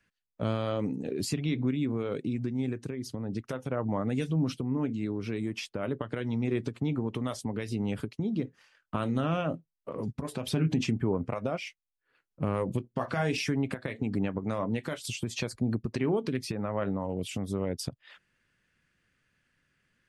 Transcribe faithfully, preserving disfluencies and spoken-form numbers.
Сергея Гуриева и Даниэля Трейсмана «Диктатор обмана». Я думаю, что многие уже ее читали. По крайней мере, эта книга вот у нас в магазине «Эхо книги», она просто абсолютный чемпион продаж. Вот пока еще никакая книга не обогнала. Мне кажется, что сейчас книга «Патриот» Алексея Навального, вот что называется,